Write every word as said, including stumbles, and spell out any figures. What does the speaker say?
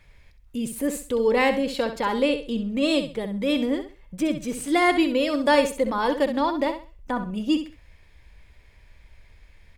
इस स्टोरै दे शौचालय इन्ने गंदे न जे जिसलै बी में उं'दा इस्तेमाल करना होंदा ऐ तां मिगी